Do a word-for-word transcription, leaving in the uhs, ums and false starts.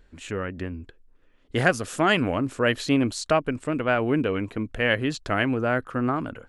I'm sure I didn't. He has a fine one, for I've seen him stop in front of our window and compare his time with our chronometer.